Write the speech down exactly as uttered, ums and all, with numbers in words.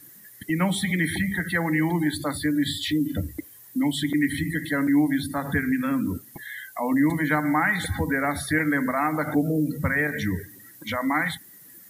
E não significa que a Uniuv está sendo extinta, não significa que a Uniuv está terminando. A Uniuv jamais poderá ser lembrada como um prédio, jamais